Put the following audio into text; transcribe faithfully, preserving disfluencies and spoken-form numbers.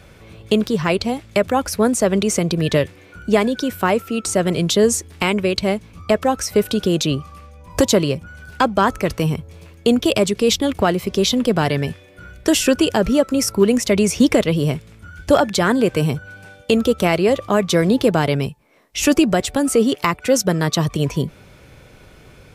इनकी हाइट है अप्रॉक्स एक सौ सत्तर सेंटीमीटर यानी कि five feet seven inches and wait है अप्रॉक्स फिफ्टी केजी। तो चलिए अब बात करते हैं इनके एजुकेशनल क्वालिफिकेशन के बारे में। तो श्रुति अभी अपनी स्कूलिंग स्टडीज़ ही कर रही है, तो अब जान लेते हैं इनके कैरियर और जर्नी के बारे में। श्रुति बचपन से ही एक्ट्रेस बनना चाहती थीं।